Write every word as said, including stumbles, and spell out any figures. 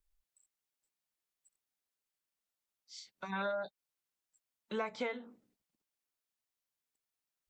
Euh, laquelle?